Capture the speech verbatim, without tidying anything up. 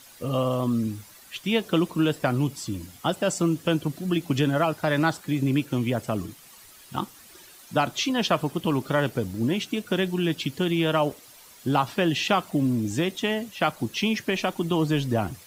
știe că lucrurile astea nu țin. Astea sunt pentru publicul general care n-a scris nimic în viața lui. Da? Dar cine și-a făcut o lucrare pe bune știe că regulile citării erau la fel și acum zece, și acum cincisprezece, și acum douăzeci de ani.